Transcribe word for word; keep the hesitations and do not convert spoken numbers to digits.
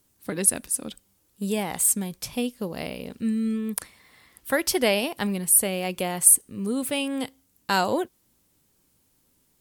for this episode. Yes, my takeaway. Mm, for today, I'm going to say, I guess, moving out